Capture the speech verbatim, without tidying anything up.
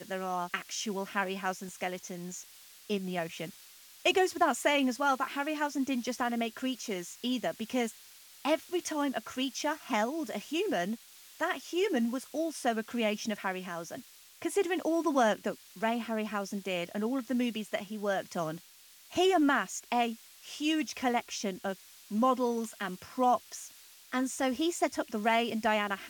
that there are actual Harryhausen skeletons in the ocean. It goes without saying as well that Harryhausen didn't just animate creatures either, because every time a creature held a human, that human was also a creation of Harryhausen. Considering all the work that Ray Harryhausen did and all of the movies that he worked on, he amassed a huge collection of models and props. And so he set up the Ray and Diana